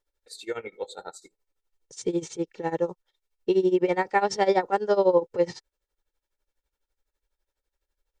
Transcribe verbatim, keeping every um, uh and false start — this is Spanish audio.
presión y cosas así. Sí, sí, claro. Y ven acá, o sea, ya cuando pues